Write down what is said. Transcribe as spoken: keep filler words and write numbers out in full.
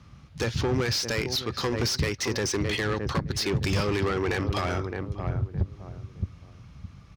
Their former estates were confiscated as imperial property of the Holy Roman Empire.